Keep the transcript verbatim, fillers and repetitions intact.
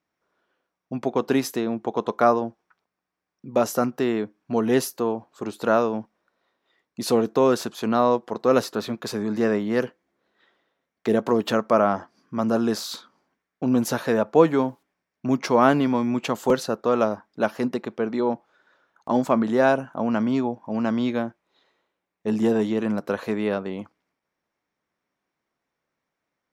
un poco triste, un poco tocado, bastante molesto, frustrado y sobre todo decepcionado por toda la situación que se dio el día de ayer. Quería aprovechar para mandarles un mensaje de apoyo, mucho ánimo y mucha fuerza a toda la, la gente que perdió a un familiar, a un amigo, a una amiga el día de ayer en la tragedia de